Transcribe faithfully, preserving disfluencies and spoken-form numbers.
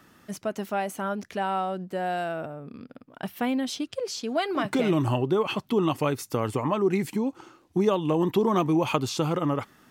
سبوتيفاي، ساوند كلاود، أفينا شي كل شي وين ما كان كلهم هودي، وحطوا لنا فايف ستارز وعملوا ريفيو ويلا وانطرونا بواحد الشهر. أنا رح